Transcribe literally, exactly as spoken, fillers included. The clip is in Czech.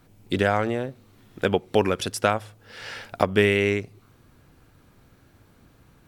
ideálně, nebo podle představ, aby